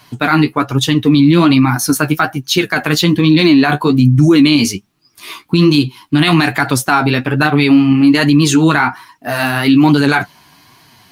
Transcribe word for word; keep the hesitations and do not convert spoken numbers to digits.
superando i quattrocento milioni, ma sono stati fatti circa trecento milioni nell'arco di due mesi. Quindi non è un mercato stabile. Per darvi un'idea di misura, eh, il mondo dell'arte